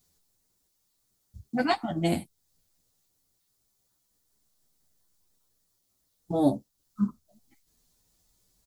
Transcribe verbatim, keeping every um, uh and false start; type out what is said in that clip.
長いわね。もう。